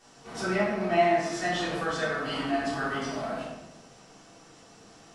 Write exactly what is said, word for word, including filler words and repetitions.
So the Epic Man is essentially the first ever vegan men's wear retail.